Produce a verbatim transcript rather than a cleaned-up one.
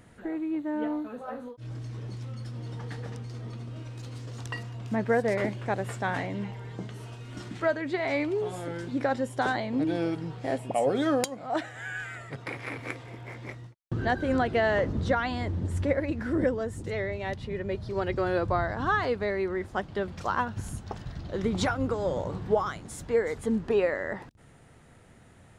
Pretty though. My brother got a Stein. Brother James, Hi. He got a Stein. I did. Yes. How are you? Nothing like a giant, scary gorilla staring at you to make you want to go into a bar. Hi, very reflective glass. The jungle, wine, spirits, and beer.